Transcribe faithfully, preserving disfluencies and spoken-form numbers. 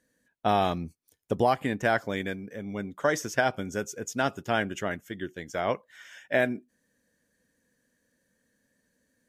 um, the blocking and tackling. And, and when crisis happens, that's, it's not the time to try and figure things out. And